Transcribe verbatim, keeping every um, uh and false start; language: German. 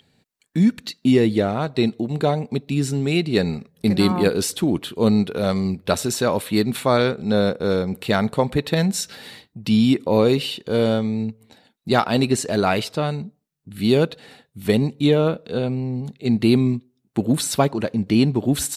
übt ihr ja den Umgang mit diesen Medien, indem genau. ihr es tut. Und ähm, das ist ja auf jeden Fall eine ähm, Kernkompetenz, die euch ähm, ja einiges erleichtern wird, wenn ihr ähm, in dem Berufszweig oder in den Berufszweig